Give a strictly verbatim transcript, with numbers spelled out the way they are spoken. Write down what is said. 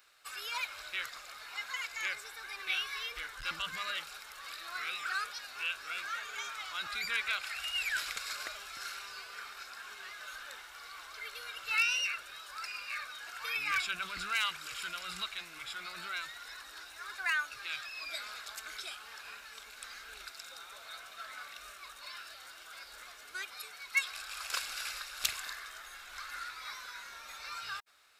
See it? Here. Here. Here. See something amazing? Here. Step off my leg. Ready? Yeah, ready? One, two, three, go. Can we do it again? Do it again. Make sure no one's around. Make sure no one's looking. Make sure no one's around. No one's around. Yeah. Okay. Okay. One, two, three.